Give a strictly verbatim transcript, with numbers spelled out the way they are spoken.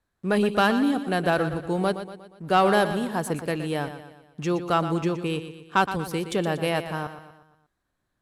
مہیپال نے اپنا دارالحکومت گاؤڑا بھی حاصل کر لیا جو کامبوجوں کے ہاتھوں سے چلا گیا تھا۔